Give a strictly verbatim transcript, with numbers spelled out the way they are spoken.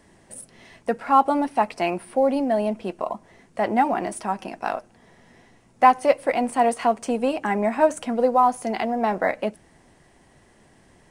The problem affecting forty million people that no one is talking about. That's it for Insiders Health T V. I'm your host, Kimberly Walston, and remember, it's